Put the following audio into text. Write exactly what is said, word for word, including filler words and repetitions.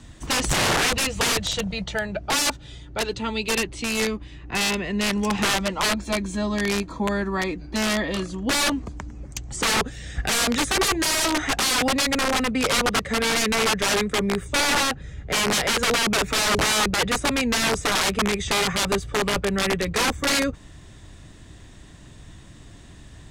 This, all these lights should be turned off by the time we get it to you, um, and then we'll have an aux auxiliary cord right there as well. So um, just let me know uh, when you're going to want to be able to come in. I know you're driving from Eufaula, and that is a little bit far away, but just let me know so I can make sure I have this pulled up and ready to go for you.